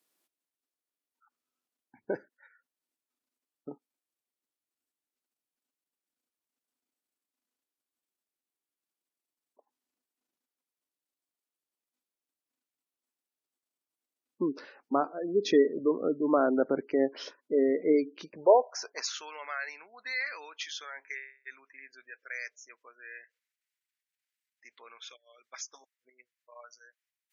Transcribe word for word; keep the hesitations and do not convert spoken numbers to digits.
Mm. Ma invece do- domanda perché eh, e kickbox è solo a mani nude o ci sono anche l'utilizzo di attrezzi o cose tipo, non so, bastoni, cose?